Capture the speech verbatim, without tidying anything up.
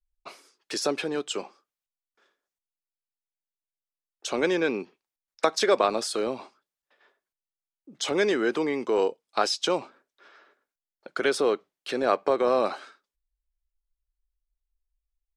비싼 편이었죠. 정연이는 딱지가 많았어요. 정연이 외동인 거 아시죠? 그래서 걔네 아빠가